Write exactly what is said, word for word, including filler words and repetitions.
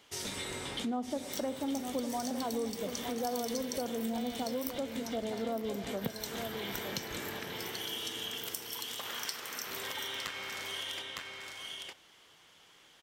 No se expresan los pulmones adultos, hígado adulto, riñones adultos y cerebro adulto.